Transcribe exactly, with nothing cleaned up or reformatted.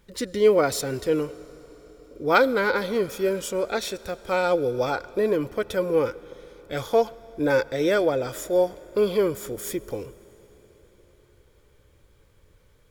Chidin wɔ asante no. Wa na ahemfie nso ahyeta paa wɔ wa ne ne mpɔtam a ɛhɔ na ɛyɛ walafo nhemfo fipon.